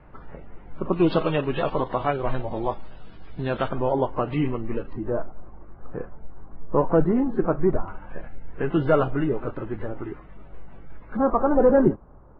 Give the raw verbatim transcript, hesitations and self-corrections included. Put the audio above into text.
Seperti ucapannya Abu Ja'far At-Tahawi rahimahullah, menyatakan bahwa Allah qadimun bila tidak. Bahwa qadim sifat bid'ah. Dan itu zalah beliau, keterbidahan beliau. Kenapa? Karena tidak ada dalil.